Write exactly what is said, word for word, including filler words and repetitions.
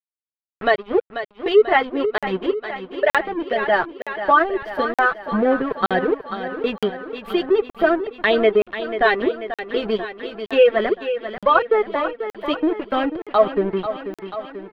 మరియు P value అనేది ప్రాథమికంగా పాయింట్ సున్నా మూడు ఆరు ఇది సిగ్నిఫికాంట్ అయినదే కానీ ఇది కేవలం బార్డర్ టైప్ సిగ్నిఫికాంట్ అవుతుంది.